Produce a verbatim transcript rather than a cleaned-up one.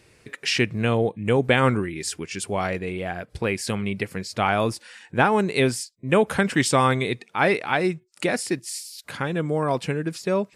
should know no boundaries, which is why they uh, play so many different styles. That one is no country song. It I I guess it's kind of more alternative still.